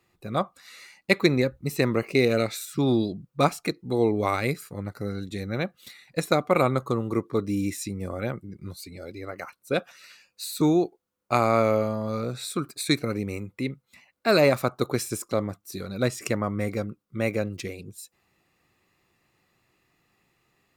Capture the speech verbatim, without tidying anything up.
no? E quindi mi sembra che era su Basketball Wife o una cosa del genere, e stava parlando con un gruppo di signore, non signore, di ragazze, su, uh, sul, sui tradimenti, e lei ha fatto questa esclamazione. Lei si chiama Megan, Megan James.